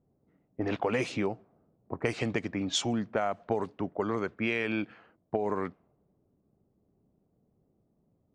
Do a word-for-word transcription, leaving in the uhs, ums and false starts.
en el colegio, porque hay gente que te insulta por tu color de piel, por